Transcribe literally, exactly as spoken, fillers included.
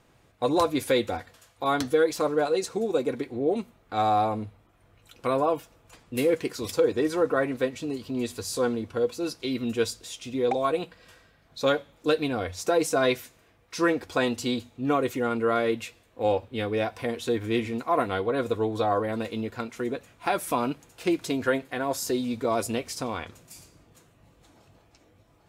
I'd love your feedback. I'm very excited about these. Ooh, they get a bit warm. Um, but I love NeoPixels too. These are a great invention that you can use for so many purposes, even just studio lighting. So let me know. Stay safe, drink plenty, not if you're underage, or, you know, without parent supervision. I don't know, whatever the rules are around that in your country, but have fun, keep tinkering, and I'll see you guys next time.